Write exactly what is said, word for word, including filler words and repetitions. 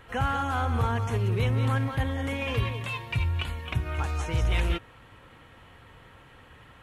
ก็มาถึงเวียงมันทะเลปัดเศษแห่ง